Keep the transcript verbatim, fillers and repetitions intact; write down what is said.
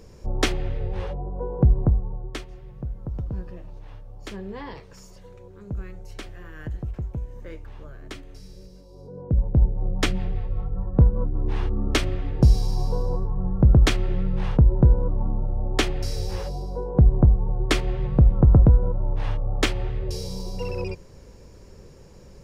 Okay, so next I'm going to add fake blood.